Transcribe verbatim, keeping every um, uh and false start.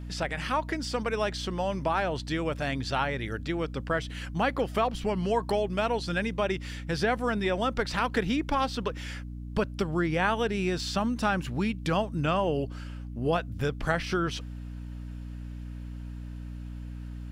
Second, how can somebody like Simone Biles deal with anxiety or deal with depression? Michael Phelps won more gold medals than anybody has ever in the Olympics. How could he possibly? But the reality is sometimes we don't know what the pressures